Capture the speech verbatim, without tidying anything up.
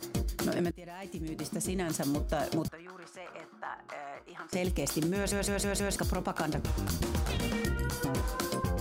No en mä tiedä äitimyytistä sinänsä, mutta, mutta juuri se, että äh, ihan selkeästi myös, myös, myös, myös propaganda.